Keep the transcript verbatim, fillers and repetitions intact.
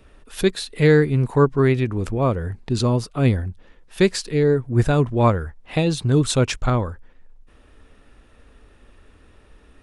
Fixed air incorporated with water dissolves iron. Fixed air without water has no such power.